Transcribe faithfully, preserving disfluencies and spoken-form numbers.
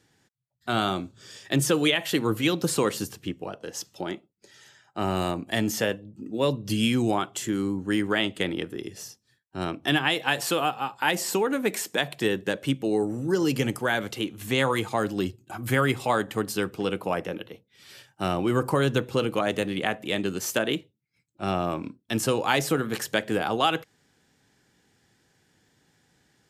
Um, and so we actually revealed the sources to people at this point, um, and said, well, do you want to re-rank any of these? Um, and I, I so I, I sort of expected that people were really going to gravitate very hardly, very hard towards their political identity. Uh, we recorded their political identity at the end of the study. Um, and so I sort of expected that a lot of